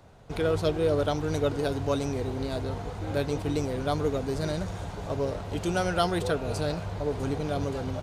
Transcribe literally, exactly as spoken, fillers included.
केटाहरू सबले अब राम्रो नै गर्दैछ आज बलिङहरू पनि आज ब्याटिङ फिल्डिङहरू राम्रो गर्दैछन् हैन अब यो टुर्नामेन्ट राम्रो स्टार्ट भएछ हैन अब भोलि पनि राम्रो गर्ने